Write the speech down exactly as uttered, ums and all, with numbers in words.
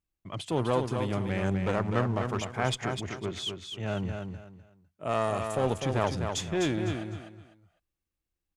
I'm still a relatively young man, but I remember my first pastorate, which was in uh, fall of two thousand two.